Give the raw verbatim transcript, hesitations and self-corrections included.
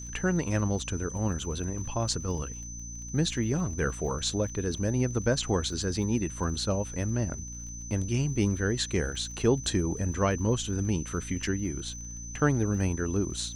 return the animals to their owners was an impossibility. Mister Young, therefore, selected as many of the best horses as he needed for himself and men, and game being very scarce, killed two and dried most of the meat for future use, turning the remainder loose.